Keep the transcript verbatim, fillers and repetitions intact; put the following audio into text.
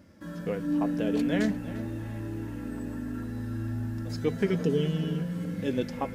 Let's go ahead and pop that in there. Let's go pick up the one in the top